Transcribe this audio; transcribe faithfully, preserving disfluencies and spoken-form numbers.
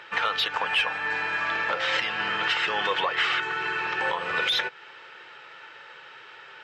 Consequential. A thin film of life on the